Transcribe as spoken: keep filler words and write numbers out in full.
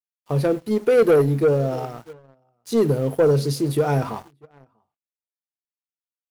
好像必备的一个技能或者是兴趣爱好。